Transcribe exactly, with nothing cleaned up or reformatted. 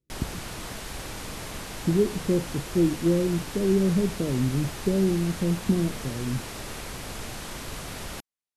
She walked across the street wearing stereo headphones and staring at her smartphone.